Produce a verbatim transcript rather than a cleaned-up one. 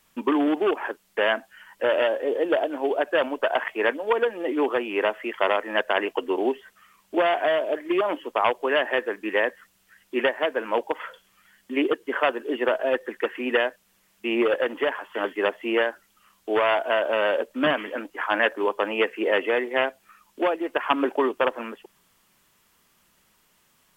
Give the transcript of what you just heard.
بالوضوح التام، إلا أنه أتى متأخرا ولن يغير في قرارنا تعليق الدروس، ولينصت عقلاء هذا البلاد إلى هذا الموقف لاتخاذ الإجراءات الكفيلة بإنجاح السنة الدراسية وإتمام الامتحانات الوطنية في آجالها، وليتحمل كل طرف المسؤولية.